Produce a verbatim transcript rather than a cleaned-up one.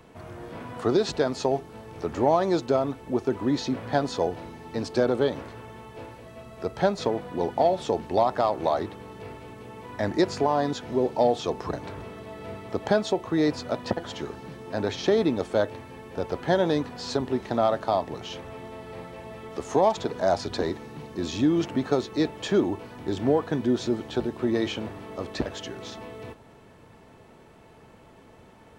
For this stencil, the drawing is done with a greasy pencil instead of ink. The pencil will also block out light, and its lines will also print. The pencil creates a texture and a shading effect that the pen and ink simply cannot accomplish. The frosted acetate is used because it too is more conducive to the creation of textures.